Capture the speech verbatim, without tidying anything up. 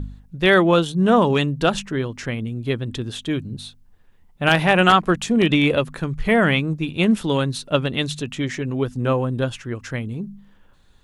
There was no industrial training given to the students, and I had an opportunity of comparing the influence of an institution with no industrial training